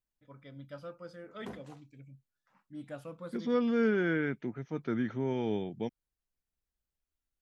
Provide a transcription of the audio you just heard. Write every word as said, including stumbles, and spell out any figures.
porque mi casual puede ser. Ay, cabrón, mi teléfono. Mi casual puede ser. Casual, eh, tu jefa te dijo, vamos